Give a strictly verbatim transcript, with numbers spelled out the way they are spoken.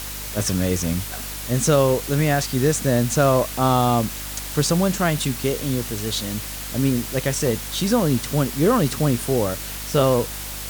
That's amazing. And so let me ask you this then. So um, for someone trying to get in your position, I mean, like I said, she's only twenty. You're only twenty-four. So